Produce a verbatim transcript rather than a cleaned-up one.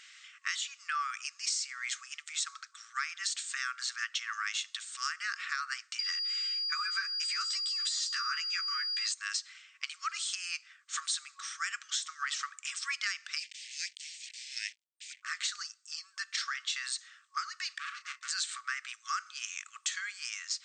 As you know, in this series we interview some of the greatest founders of our generation to find out how they did it. However, if you're thinking of starting your own business and you want to hear from some incredible stories from everyday people like you, actually in the trenches, only been in business for maybe one year or two years,